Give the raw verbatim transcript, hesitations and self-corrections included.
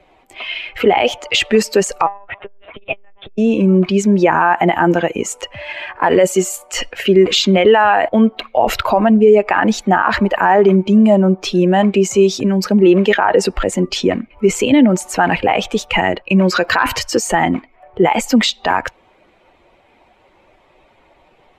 Vielleicht spürst du es auch, dass die Energie in diesem Jahr eine andere ist. Alles ist viel schneller und oft kommen wir ja gar nicht nach mit all den Dingen und Themen, die sich in unserem Leben gerade so präsentieren. Wir sehnen uns zwar nach Leichtigkeit, in unserer Kraft zu sein, leistungsstark